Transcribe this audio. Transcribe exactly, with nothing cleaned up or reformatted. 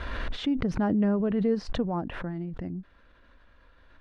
She does not know what it is to want for anything.